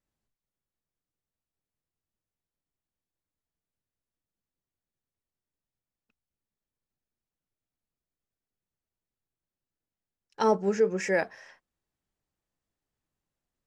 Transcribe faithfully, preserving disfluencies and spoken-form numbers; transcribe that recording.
啊，不是不是，